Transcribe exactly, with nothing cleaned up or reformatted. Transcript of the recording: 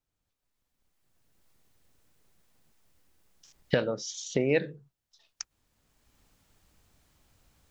चलो, शेर।